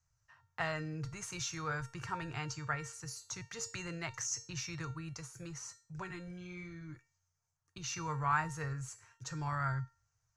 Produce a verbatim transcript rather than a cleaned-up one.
And this issue of becoming anti-racist to just be the next issue that we dismiss when a new issue arises tomorrow.